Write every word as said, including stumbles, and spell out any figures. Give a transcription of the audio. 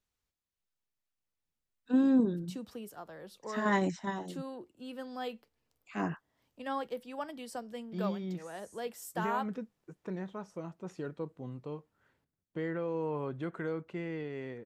อืม to please others ใช or ่ ๆ to even like ค่ะ you know like if you wanna do something go and Y do it s like stop realmente tenés razón hasta cierto punto, pero yo creo que